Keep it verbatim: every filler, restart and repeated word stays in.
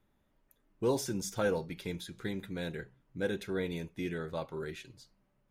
Wilson's title became Supreme Commander, Mediterranean Theater of Operations.